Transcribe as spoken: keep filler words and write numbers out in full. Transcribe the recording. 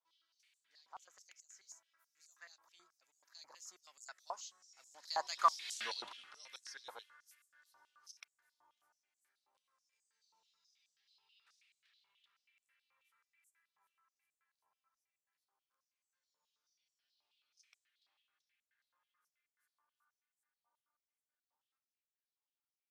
Bien, grâce à cet exercice, vous aurez appris à vous montrer agressif dans vos approches, à vous montrer attaquant. Vous n'aurez plus peur d'accélérer.